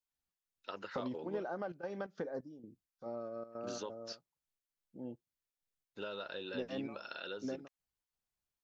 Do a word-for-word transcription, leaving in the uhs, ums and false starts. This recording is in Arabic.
عندك حق فبيكون والله. الامل دايما في القديم. ف بالظبط. مم. لا لا، القديم لان ألذ. لان